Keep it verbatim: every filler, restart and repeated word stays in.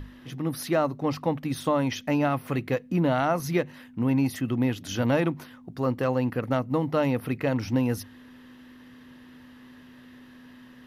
Beneficiado com as competições em África e na Ásia, no início do mês de janeiro, o plantel encarnado não tem africanos nem asiáticos.